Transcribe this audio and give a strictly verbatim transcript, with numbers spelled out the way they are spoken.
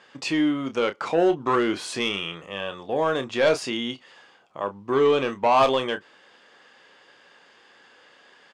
To the cold brew scene, and Lauren and Jesse are brewing and bottling their